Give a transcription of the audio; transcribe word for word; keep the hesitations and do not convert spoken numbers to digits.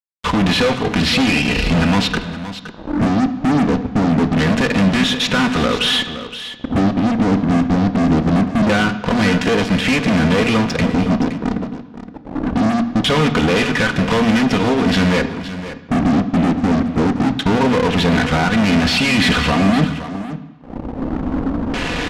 groeide zelf op in Syrië, in Damascus. Documenten en dus stateloos. Ja, kwam hij in tweeduizend veertien naar Nederland en het persoonlijke leven krijgt een prominente rol in zijn werk. Horen we over zijn ervaringen in Assyrische gevangenen,